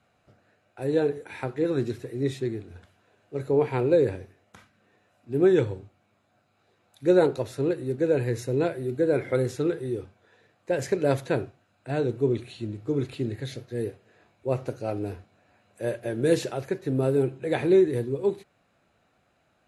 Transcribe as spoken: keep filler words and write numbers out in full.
ayaan xaqiiqda jirta idiin sheegaynaa. marka waxaan leeyahay niman yahow gadaan qabsanle iyo gadaan haysanlaa iyo gadaan xoraysanle iyo taa iska dhaaftaan aada gobolkiini gobolkiini ka shaqeeya. waa taqaanaa meesha aad ka timaadeen dhagaxleyd ahayd waa ogti